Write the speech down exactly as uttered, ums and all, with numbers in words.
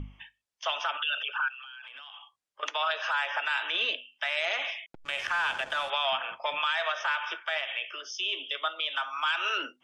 สองสามเดือนที่ผ่านมานี่เนาะเพิ่นบ่ให้ขายขนาดนี้แต่แม่ค้าก็เจ้าว่าความหมายว่าสามสิบแปดนี่คือซีนแต่มันมีน้ำมัน